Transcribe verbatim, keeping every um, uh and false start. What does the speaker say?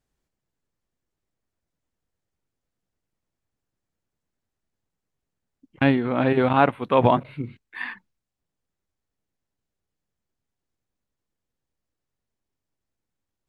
ايوه ايوه عارفه طبعا.